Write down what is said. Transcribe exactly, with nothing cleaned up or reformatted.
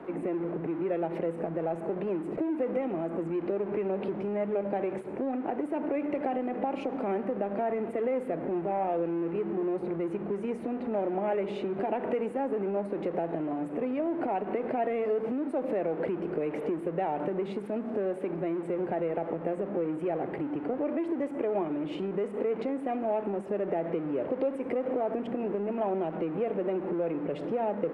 exemplu cu privire la fresca de la Scobinți. Cum vedem astăzi viitorul prin ochii tinerilor care expun adesea proiecte care ne par șocante, dar care înțelese cumva în ritmul nostru de zi cu zi sunt normale și caracterizează din nou societatea noastră. E o carte care nu-ți oferă o critică extinsă de artă, deși sunt secvențe în care raportează poezia la critică. Vorbește despre oameni și despre ce înseamnă o atmosferă de atelier. Cu toții cred că atunci când ne gândim la un atelier, vedem culori împrăștiate,